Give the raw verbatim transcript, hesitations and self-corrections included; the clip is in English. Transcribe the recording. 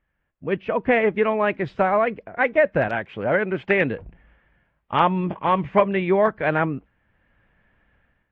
Which, okay, if you don't like his style, I, I get that, actually. I understand it. I'm I'm from New York, and I'm